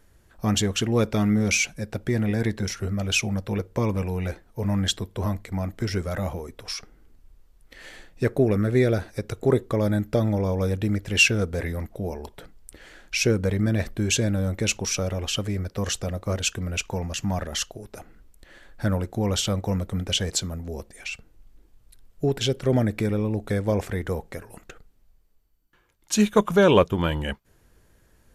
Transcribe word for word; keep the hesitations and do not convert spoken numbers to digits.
Ansioksi luetaan myös, että pienelle erityisryhmälle suunnatuille palveluille on onnistuttu hankkimaan pysyvä rahoitus. Ja kuulemme vielä, että kurikkalainen tangolaulaja Dimitri Sjöberg on kuollut. Sjöberg menehtyi Seinäjoen keskussairaalassa viime torstaina kahdeskymmeneskolmas marraskuuta. Hän oli kuollessaan kolmekymmentäseitsemänvuotias. Uutiset romanikielellä lukee Walfrid Åkerlund. Tsihko kvellatumenge.